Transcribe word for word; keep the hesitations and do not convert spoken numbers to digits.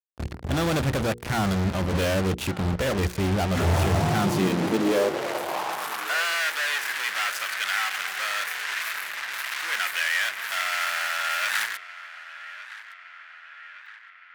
And then when I pick up that cannon over there, which you can barely see, I don't know if you can see it in the video. Uh, basically bad stuff's gonna happen, but we're not there yet. Uh...